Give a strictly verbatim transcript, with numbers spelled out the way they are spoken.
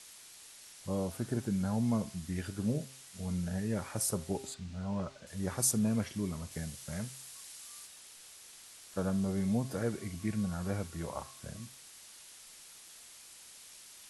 اه فكرة ان هما بيخدموه، وان هي حاسة ببؤس، ان هو هي حاسة ان هي مشلولة مكانه، فاهم؟ فلما بيموت عبء كبير من عليها بيقع، فاهم؟